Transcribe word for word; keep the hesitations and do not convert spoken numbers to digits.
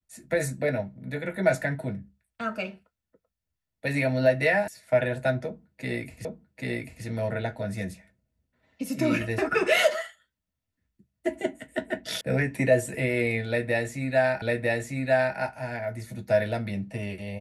Pues bueno, yo creo que más Cancún. Ah, ok. Pues digamos, la idea es farrear tanto que, que, que se me borre la conciencia. ¿Y si te Y vuelves después, loco? no mentiras, eh, la idea es ir a, la idea es ir a, a- a disfrutar el ambiente